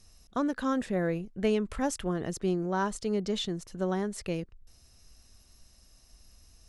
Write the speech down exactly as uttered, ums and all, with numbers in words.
On the contrary, they impressed one as being lasting additions to the landscape.